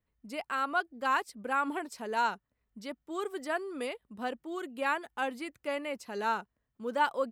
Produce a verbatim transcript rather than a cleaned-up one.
जे आमक गाछ ब्राह्मण छलाह, जे पूर्व जन्ममे भरपूर ज्ञान अर्जित कयने छलाह, मुदा ओ